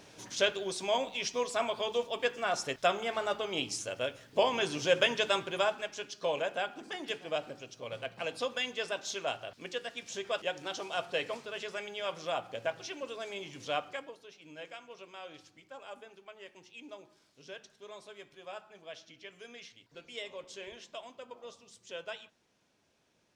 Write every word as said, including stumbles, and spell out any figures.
przed ósmą i sznur samochodów o piętnastej. Tam nie ma na to miejsca, tak? Pomysł, że będzie tam prywatne przedszkole, tak? To będzie prywatne przedszkole, tak? Ale co będzie za trzy lata? Będzie taki przykład jak z naszą apteką, która się zamieniła w Żabkę, tak? To się może zamienić w Żabkę, albo w coś innego, a może mały szpital, a ewentualnie jakąś inną rzecz, którą sobie prywatny właściciel wymyśli. Dobije go czynsz, to on to po prostu sprzeda i